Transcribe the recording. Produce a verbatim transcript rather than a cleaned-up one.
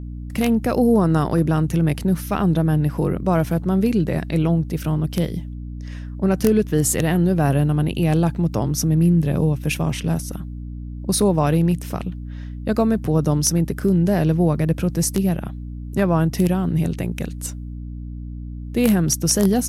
Kränka och håna och ibland till och med knuffa andra människor bara för att man vill det är långt ifrån okej. Och naturligtvis är det ännu värre när man är elak mot dem som är mindre och försvarslösa. Och så var det i mitt fall. Jag gav mig på dem som inte kunde eller vågade protestera. Jag var en tyrann helt enkelt. Det är hemskt att säga